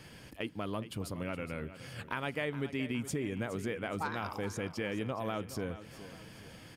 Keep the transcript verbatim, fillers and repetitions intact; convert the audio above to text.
ate my lunch or something, I don't know. And I gave him a D D T, and that was it. That was wow. enough. They said, yeah, you're not allowed to